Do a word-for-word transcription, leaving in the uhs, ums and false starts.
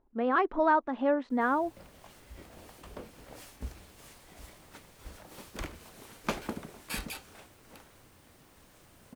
May I pull out the hairs now?